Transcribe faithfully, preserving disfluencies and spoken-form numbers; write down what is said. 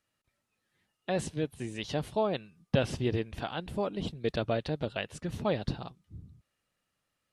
Es wird Sie sicher freuen, dass wir den verantwortlichen Mitarbeiter bereits gefeuert haben.